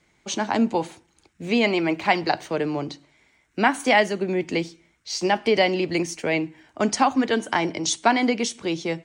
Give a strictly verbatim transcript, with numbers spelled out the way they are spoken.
nach einem Buff. Wir nehmen kein Blatt vor den Mund. Mach's dir also gemütlich, schnapp dir deinen Lieblingsstrain und tauch mit uns ein in spannende Gespräche